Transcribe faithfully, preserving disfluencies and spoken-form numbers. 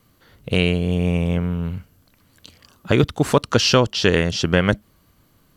היו תקופות קשות ש, שבאמת